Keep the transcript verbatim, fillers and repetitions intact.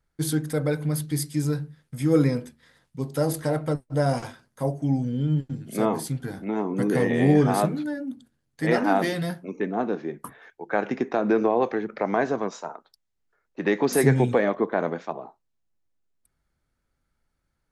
professor que trabalha com umas pesquisas violentas. Botar os caras para dar cálculo um, sabe Não, assim, para não, para não- é calor, assim, errado. não, é- não tem É nada a errado. ver, né? Não tem nada a ver. O cara tem que estar dando aula para mais avançado. Que daí consegue Sim. acompanhar o que o cara vai falar.